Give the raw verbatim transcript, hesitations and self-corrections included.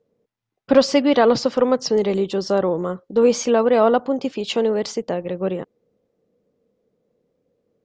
Proseguirà la sua formazione religiosa a Roma, dove si laureò alla Pontificia Università Gregoriana.